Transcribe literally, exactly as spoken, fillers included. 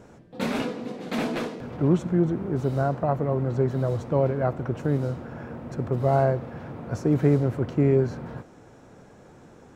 The Rooster Music is a nonprofit organization that was started after Katrina to provide a safe haven for kids